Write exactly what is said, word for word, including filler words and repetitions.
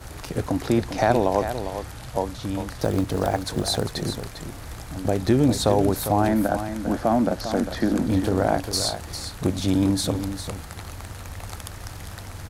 a complete catalog of genes that interacts with S I R two. By doing so, we find that we found that S I R two interacts with genes of